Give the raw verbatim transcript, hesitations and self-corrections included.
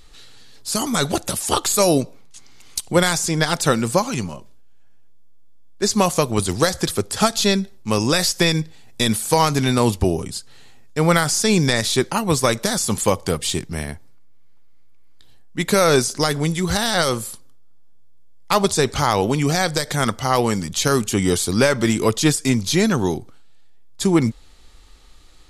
So I'm like, what the fuck? So when I seen that, I turned the volume up. This motherfucker was arrested for touching, molesting, and fondling those boys. And when I seen that shit, I was like, that's some fucked up shit, man. Because, like, when you have, I would say power, when you have that kind of power in the church or your celebrity or just in general, to en-